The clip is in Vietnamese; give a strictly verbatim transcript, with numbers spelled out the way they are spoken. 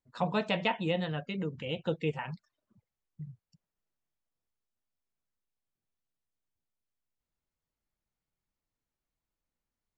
không có tranh chấp gì hết nên là cái đường kẻ cực kỳ thẳng.